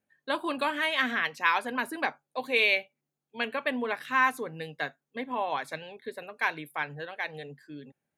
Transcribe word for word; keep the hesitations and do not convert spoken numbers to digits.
แล้วคุณก็ให้อาหารเช้าฉันมาซึ่งแบบโอเคมันก็เป็นมูลค่าส่วนหนึ่งแต่ไม่พออะฉันคือฉันต้องการ refund ฉันต้องการเงินคืน